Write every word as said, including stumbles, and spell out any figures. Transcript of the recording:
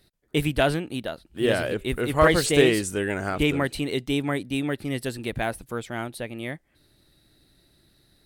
If he doesn't, he doesn't. Yeah, if, if, if, if Harper stays, stays, they're going to have Dave to. Martinez, if Dave, Mar- Dave Martinez doesn't get past the first round, second year,